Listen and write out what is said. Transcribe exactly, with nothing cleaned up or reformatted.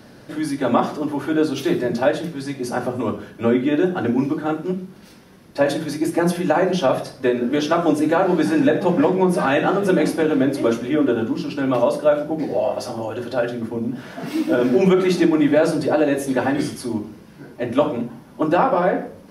Physiker macht und wofür der so steht. Denn Teilchenphysik ist einfach nur Neugierde an dem Unbekannten. Teilchenphysik ist ganz viel Leidenschaft, denn wir schnappen uns, egal wo wir sind, Laptop, loggen uns ein, an unserem Experiment, zum Beispiel hier unter der Dusche, schnell mal rausgreifen, gucken, oh, was haben wir heute für Teilchen gefunden, ähm, um wirklich dem Universum die allerletzten Geheimnisse zu entlocken. Und dabei